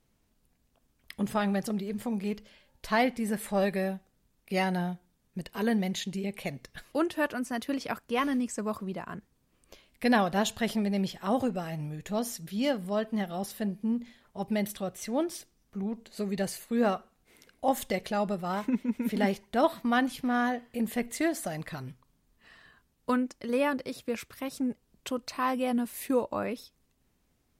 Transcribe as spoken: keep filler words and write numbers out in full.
Und vor allem, wenn es um die Impfung geht, teilt diese Folge gerne mit allen Menschen, die ihr kennt. Und hört uns natürlich auch gerne nächste Woche wieder an. Genau, da sprechen wir nämlich auch über einen Mythos. Wir wollten herausfinden, ob Menstruationsblut, so wie das früher oft der Glaube war, vielleicht doch manchmal infektiös sein kann. Und Lea und ich, wir sprechen total gerne für euch.